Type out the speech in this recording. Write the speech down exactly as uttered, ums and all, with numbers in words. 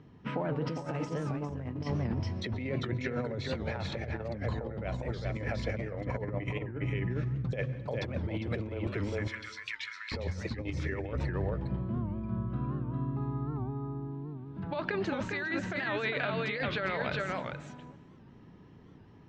For the decisive moment. moment. To be a good journalist, you have to have your own code of ethics, and you have to have your own code of behavior, behavior that ultimately you can live, you can live yourself that you need for your work, your work. Welcome to the series finale of Dear Journalist.